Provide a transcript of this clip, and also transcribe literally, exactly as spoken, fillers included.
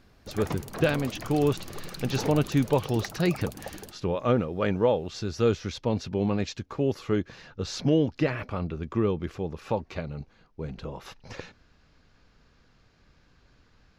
worth of damage caused and just one or two bottles taken. Store owner Wayne Rolls says those responsible managed to claw through a small gap under the grill before the fog cannon went off.